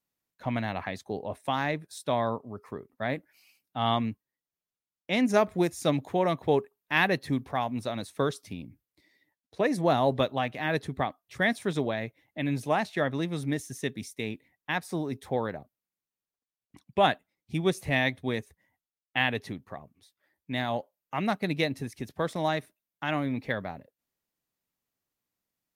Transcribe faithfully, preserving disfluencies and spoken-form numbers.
coming out of high school, a five-star recruit, right? Um, ends up with some quote-unquote attitude problems on his first team. Plays well, but like attitude problem. Transfers away, and in his last year, I believe it was Mississippi State, absolutely tore it up. But he was tagged with attitude problems. Now, I'm not going to get into this kid's personal life. I don't even care about it.